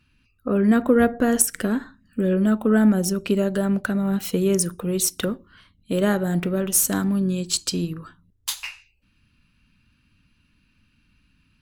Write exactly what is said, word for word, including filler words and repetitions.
Olunaku lwa Paasika lwe lunaku lw'amazuukira ga Mukama waffe Yezu Kristo era abantu balussaamu nnyo ekitiibwa.